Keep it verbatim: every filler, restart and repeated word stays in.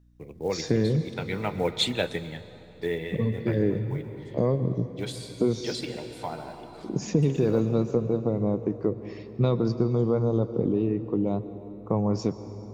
Los bolis y eso. Sí, Y también una mochila tenía de, de ok. Lightning McQueen. Oh, Yo, s- yo sí era un pues fanático. sí, ¿Qué sí, te iba a eres decir? bastante fanático. No, pero es que es muy buena la película, como ese